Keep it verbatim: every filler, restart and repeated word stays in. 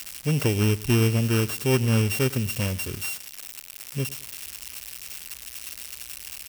Winkle reappears under extraordinary circumstances. This